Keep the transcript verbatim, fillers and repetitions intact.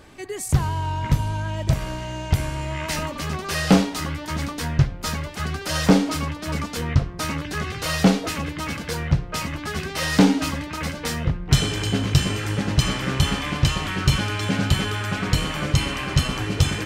Decided.